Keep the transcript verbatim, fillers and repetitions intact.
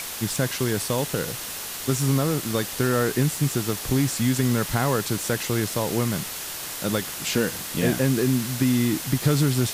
you sexually assault her. This is another, like, there are instances of police using their power to sexually assault women. Uh, like, sure, yeah. And, and, and the, because there's this